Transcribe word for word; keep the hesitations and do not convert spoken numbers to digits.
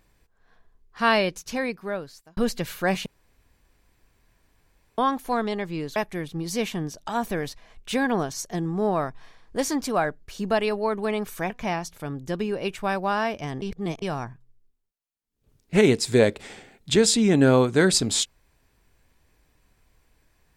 Hi, it's Terry Gross, the host of Fresh. Long-form interviews, actors, musicians, authors, journalists, and more. Listen to our Peabody Award-winning Fretcast from W H Y Y and N E R. Hey, it's Vic. Just so you know, there's some... St-